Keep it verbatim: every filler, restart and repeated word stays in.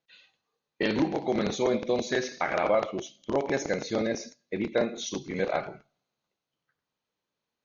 El grupo comenzó entonces a grabar sus propias canciones editan su primer álbum.